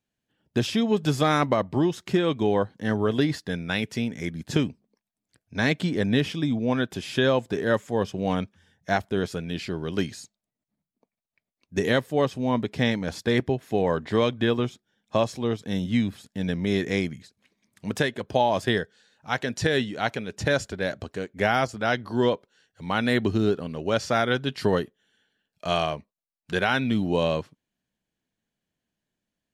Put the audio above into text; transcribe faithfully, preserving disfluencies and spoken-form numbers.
The shoe was designed by Bruce Kilgore and released in nineteen eighty-two. Nike initially wanted to shelve the Air Force One after its initial release. The Air Force One became a staple for drug dealers, hustlers, and youths in the mid-eighties. I'm going to take a pause here. I can tell you, I can attest to that because guys that I grew up in my neighborhood on the west side of Detroit uh, that I knew of,